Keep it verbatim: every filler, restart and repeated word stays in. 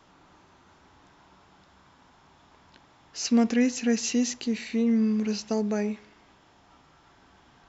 смотреть российский фильм раздолбай